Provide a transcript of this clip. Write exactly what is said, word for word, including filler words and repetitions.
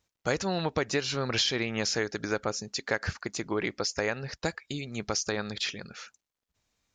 Поэтому мы поддерживаем расширение Совета Безопасности как в категории постоянных, так и непостоянных членов.